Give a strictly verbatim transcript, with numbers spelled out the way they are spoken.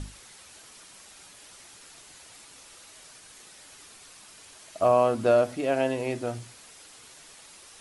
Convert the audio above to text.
اه، ده في اغاني ايه ده؟